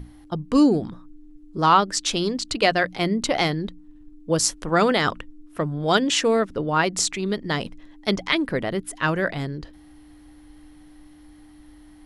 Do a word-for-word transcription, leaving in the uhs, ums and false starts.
A boom, logs chained together end to end, was thrown out from one shore of the wide stream at night and anchored at its outer end.